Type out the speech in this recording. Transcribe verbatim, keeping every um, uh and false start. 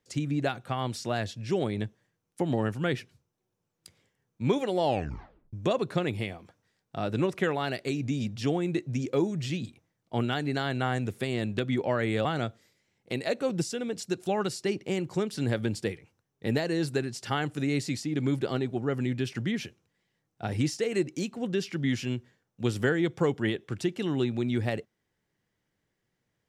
tv.com slash join for more information. Moving along, Bubba Cunningham, uh, the North Carolina A D, joined the O G on ninety-nine point nine The Fan, W R A L, and echoed the sentiments that Florida State and Clemson have been stating, and that is that it's time for the A C C to move to unequal revenue distribution. Uh, he stated equal distribution was very appropriate, particularly when you had